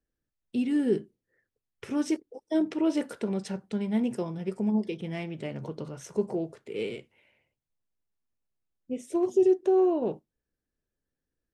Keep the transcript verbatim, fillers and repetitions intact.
いるプロジェクト、横断プロジェクトのチャットに何かを投げ込まなきゃいけないみたいなことがすごく多くて、で、そうすると、